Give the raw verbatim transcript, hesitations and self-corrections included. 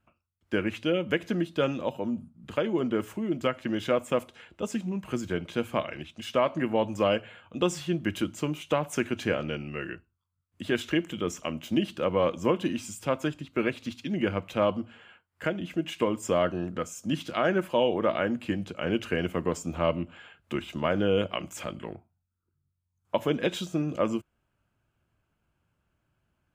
Der Richter weckte mich dann auch um drei Uhr in der Früh und sagte mir scherzhaft, dass ich nun Präsident der Vereinigten Staaten geworden sei und dass ich ihn bitte zum Staatssekretär ernennen möge. Ich erstrebte das Amt nicht, aber sollte ich es tatsächlich berechtigt innegehabt haben, kann ich mit Stolz sagen, dass nicht eine Frau oder ein Kind eine Träne vergossen haben durch meine Amtshandlung. Auch wenn Atchison also